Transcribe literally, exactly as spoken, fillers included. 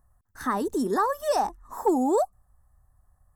海底捞月湖。